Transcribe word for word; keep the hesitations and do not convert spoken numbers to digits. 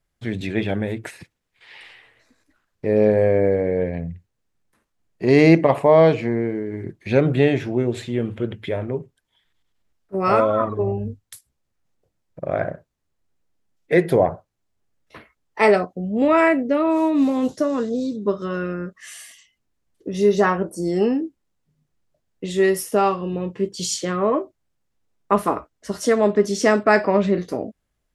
Je dirais jamais ex. Euh, et parfois, je, j'aime bien jouer aussi un peu de piano. Euh, Waouh! ouais. Et toi? Alors, moi, dans mon temps libre, euh, je jardine, je sors mon petit chien. Enfin, sortir mon petit chien, pas quand j'ai le temps.